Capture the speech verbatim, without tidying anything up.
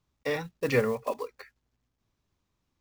and the general public.